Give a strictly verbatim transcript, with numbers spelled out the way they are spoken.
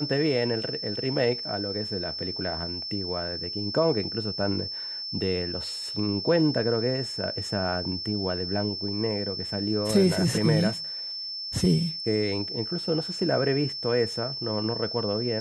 bastante bien el, re- el remake a lo que es de las películas antiguas de King Kong, que incluso están de los cincuenta creo que es, esa, esa antigua de blanco y negro que salió Sí, en sí, las sí. primeras, Sí. que in- incluso no sé si la habré visto esa, no, no recuerdo bien.